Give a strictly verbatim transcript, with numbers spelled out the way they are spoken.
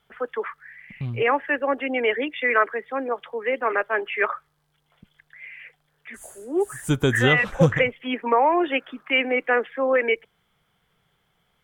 photo. Mmh. Et en faisant du numérique, j'ai eu l'impression de me retrouver dans ma peinture. Du coup, c'est-à-dire très progressivement, j'ai quitté mes pinceaux et mes